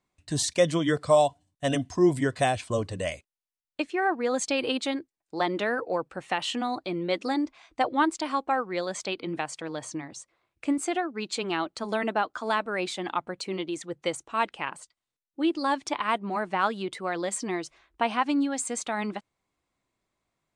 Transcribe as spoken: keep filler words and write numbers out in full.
to schedule your call and improve your cash flow today. If you're a real estate agent, lender, or professional in Midland that wants to help our real estate investor listeners, consider reaching out to learn about collaboration opportunities with this podcast. We'd love to add more value to our listeners by having you assist our investors.